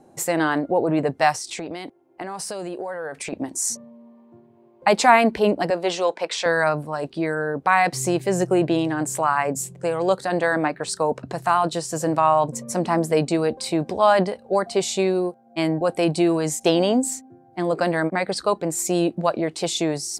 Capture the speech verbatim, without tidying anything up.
in on what would be the best treatment and also the order of treatments. I try and paint like a visual picture of like your biopsy physically being on slides. They are looked under a microscope. A pathologist is involved. Sometimes they do it to blood or tissue. And what they do is stainings and look under a microscope and see what your tissues